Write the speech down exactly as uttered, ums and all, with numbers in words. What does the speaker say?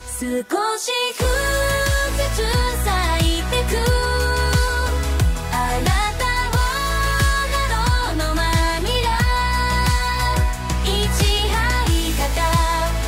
少しずつ咲いてくあなたをなろうのまみらいちはいかた